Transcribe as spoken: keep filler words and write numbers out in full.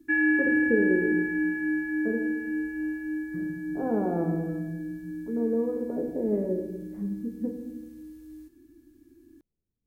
Porque, porque, ah, no lo vuelvo a hacer.